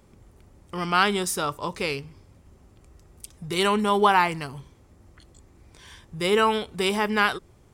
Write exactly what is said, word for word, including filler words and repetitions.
remind yourself, okay, they don't know what I know. They don't, they have not